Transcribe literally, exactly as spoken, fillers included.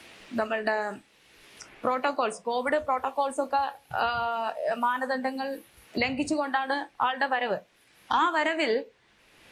നമ്മളുടെ protocols Covid protocols ഒക്കെ മാനദണ്ഡങ്ങൾ ലംഘിച്ചുകൊണ്ടാണ് ആളുടെ വരവ്. ആ വരവിൽ